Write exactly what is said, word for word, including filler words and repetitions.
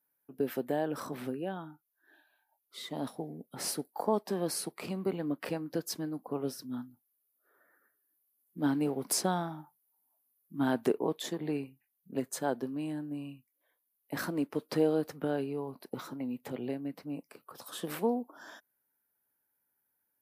בוודאי על החוויה שאנחנו עסוקות ועסוקים בלמקם את עצמנו כל הזמן. מה אני רוצה, מה הדעות שלי, לצד מי אני, איך אני פותרת בעיות, איך אני מתעלמת מ... תחשבו